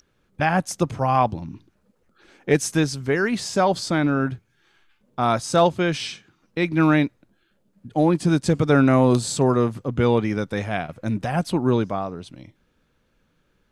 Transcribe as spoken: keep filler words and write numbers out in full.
That's the problem. It's this very self-centered, uh, selfish, ignorant, only to the tip of their nose sort of ability that they have. And that's what really bothers me.